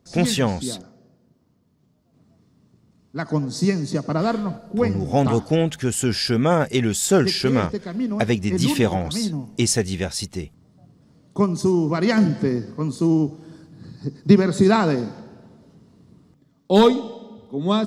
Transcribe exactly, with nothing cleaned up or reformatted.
conscience, pour nous rendre compte que ce chemin est le seul chemin, avec des différences et sa diversité.